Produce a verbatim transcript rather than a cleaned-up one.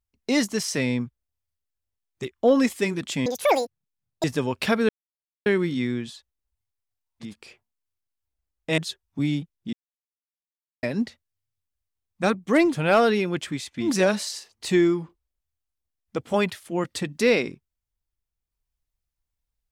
is the same. The only thing that changes truly is the vocabulary we use, and we use. And that brings tonality in which we speak brings us to the point for today.